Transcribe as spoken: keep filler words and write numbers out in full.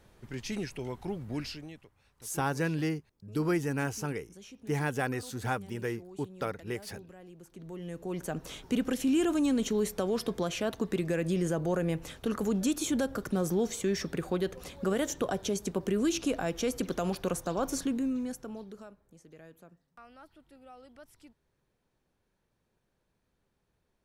साजनले दुवैजनासँगै त्यहाँ जाने सुझाव दिँदै उत्तर लेख्छन्। Перепрофилирование началось с того, что площадку перегородили заборами. Только вот дети сюда, как назло, все еще приходят. Говорят, что отчасти по привычке, а отчасти потому, что расставаться с любимым местом отдыха не собираются. А у нас тут играли баскетбол.